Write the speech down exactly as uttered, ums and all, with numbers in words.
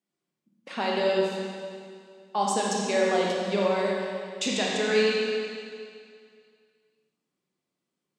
kind of awesome to hear like your trajectory